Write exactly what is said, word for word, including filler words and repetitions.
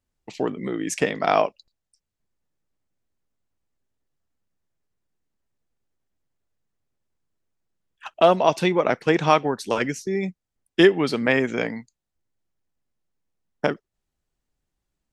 before the movies came out. Um, I'll tell you what, I played Hogwarts Legacy. It was amazing. Have-